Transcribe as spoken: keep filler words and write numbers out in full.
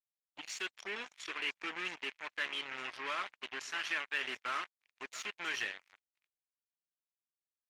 Il se trouve sur les communes des Pentamines-Montjoie et de Saint-Gervais-les-Bains, au-dessus de Megève.